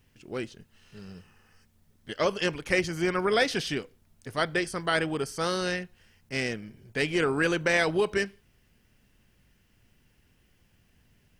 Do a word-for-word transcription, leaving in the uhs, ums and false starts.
situation. Mm-hmm. The other implications in a relationship. If I date somebody with a son and they get a really bad whooping,